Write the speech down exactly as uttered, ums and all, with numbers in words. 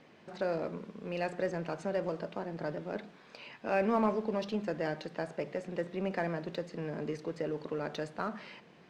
mi le-ați prezentat sunt revoltătoare, într-adevăr. Nu am avut cunoștință de aceste aspecte, sunteți primii care mi-aduceți în discuție lucrul acesta.